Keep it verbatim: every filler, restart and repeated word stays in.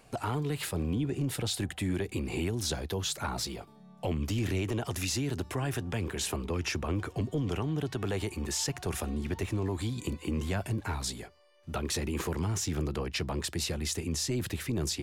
de aanleg van nieuwe infrastructuren in heel Zuidoost-Azië. Om die redenen adviseren de private bankers van Deutsche Bank om onder andere te beleggen in de sector van nieuwe technologie in India en Azië. Dankzij de informatie van de Deutsche Bank-specialisten in zeventig financiële